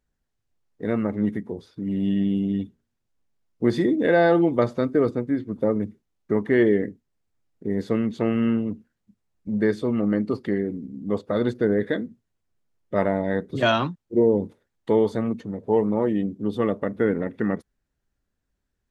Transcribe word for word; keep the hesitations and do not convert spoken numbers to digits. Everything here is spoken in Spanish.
Eran magníficos. Y pues sí, era algo bastante, bastante disfrutable. Creo que eh, son, son de esos momentos que los padres te dejan para pues, Ya. todo, todo sea mucho mejor, ¿no? Y incluso la parte del arte marcial.